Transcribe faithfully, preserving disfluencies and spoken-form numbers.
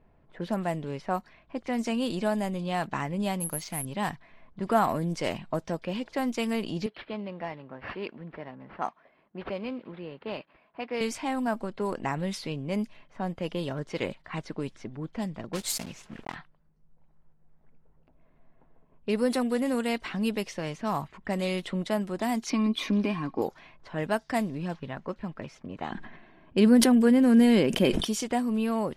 조선반도에서 핵전쟁이 일어나느냐 마느냐는 것이 아니라 누가 언제 어떻게 핵전쟁을 일으키겠는가 하는 것이 문제라면서 미제는 우리에게 핵을 사용하고도 남을 수 있는 선택의 여지를 가지고 있지 못한다고 주장했습니다. 일본 정부는 올해 방위백서에서 북한을 종전보다 한층 중대하고 절박한 위협이라고 평가했습니다. 일본 정부는 오늘 기시다 후미오